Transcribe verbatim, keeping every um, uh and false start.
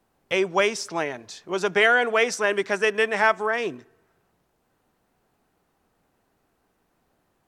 a wasteland. It was a barren wasteland because they didn't have rain.